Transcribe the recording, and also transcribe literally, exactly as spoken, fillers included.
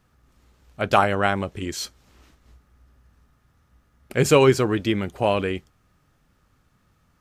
a diorama piece. It's always a redeeming quality.